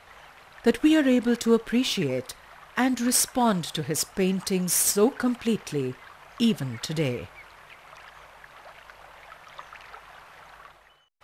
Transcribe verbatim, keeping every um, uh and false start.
that we are able to appreciate and respond to his paintings so completely even today.